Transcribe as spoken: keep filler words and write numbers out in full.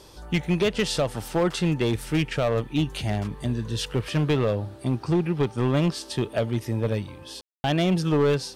You can get yourself a fourteen day free trial of Ecamm in the description below, included with the links to everything that I use. My name's Louis,